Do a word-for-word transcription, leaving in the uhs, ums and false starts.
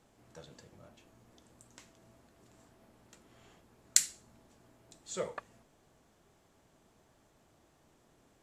It doesn't take much. So,